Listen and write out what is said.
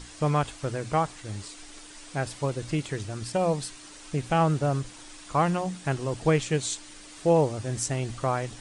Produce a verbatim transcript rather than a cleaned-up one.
So much for their doctrines. As for the teachers themselves, we found them carnal and loquacious, full of insane pride,